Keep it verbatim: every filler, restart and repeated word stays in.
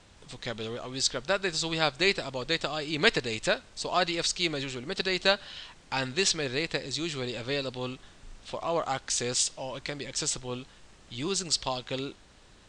vocabulary, I will scrap that data. So we have data about data, that is metadata. So I D F schema is usually metadata, and this metadata is usually available for our access, or it can be accessible using Sparkle